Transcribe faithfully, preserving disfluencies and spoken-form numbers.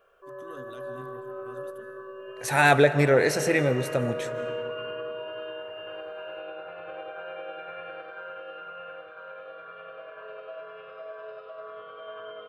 Título de Black Mirror, ¿lo has visto? Ah, Black Mirror, esa serie me gusta mucho.